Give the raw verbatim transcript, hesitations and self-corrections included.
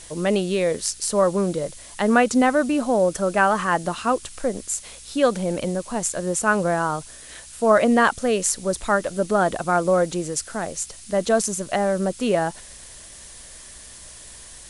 many years, sore wounded, and might never be whole till Galahad the Haut Prince healed him in the quest of the Sangreal, for in that place was part of the blood of our Lord Jesus Christ, that Joseph of Arimathea